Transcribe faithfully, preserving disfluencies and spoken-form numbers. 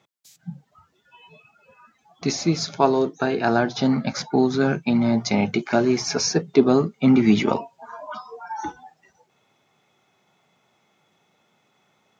This is followed by allergen exposure in a genetically susceptible individual.